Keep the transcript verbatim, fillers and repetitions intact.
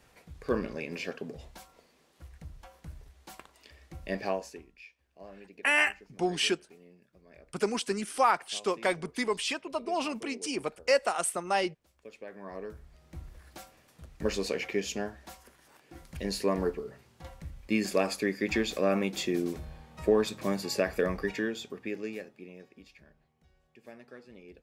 permanently indestructible. And Palisage. А, bullshit. Потому что не факт, что как бы ты вообще туда должен прийти. Вот это основная идея. Fleshbag Marauder, Merciless Executioner, and Slum Reaper. These last three creatures allow me to force opponents to sack their own creatures repeatedly at the beginning of each turn. To find the cards I need,